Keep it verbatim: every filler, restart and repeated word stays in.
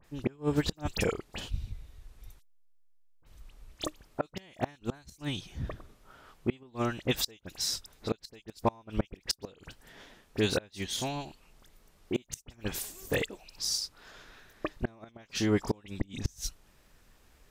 and go over to that code. Okay, and lastly, we will learn if statements. So let's take this bomb and make it explode. Because as you saw, it kind of fails. Now I'm actually recording these